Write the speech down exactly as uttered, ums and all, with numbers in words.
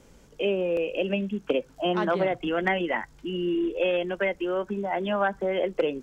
Eh, el veintitrés, en Ayer. Operativo Navidad. Y eh, en operativo fin de año va a ser el treinta.